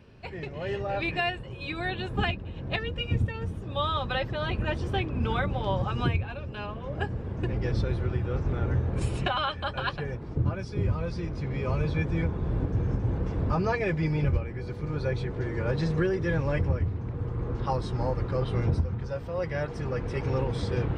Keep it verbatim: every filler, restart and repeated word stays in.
Wait, why are you laughing? Because you were just like, everything is so small, but I feel like that's just like normal. I'm like, I don't know. I guess size really does matter. Stop. Honestly, honestly, to be honest with you, I'm not gonna be mean about it because the food was actually pretty good. I just really didn't like like how small the cups were and stuff because I felt like I had to like take a little sip.